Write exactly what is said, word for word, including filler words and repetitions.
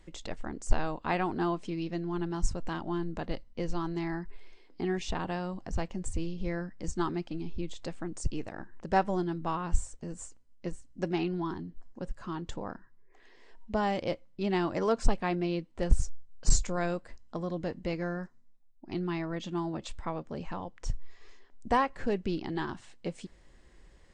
huge difference. So I don't know if you even want to mess with that one, but it is on there. Inner shadow, as I can see here, is not making a huge difference either. The bevel and emboss is is the main one with contour. But it, you know, it looks like I made this stroke a little bit bigger in my original, which probably helped. That could be enough if you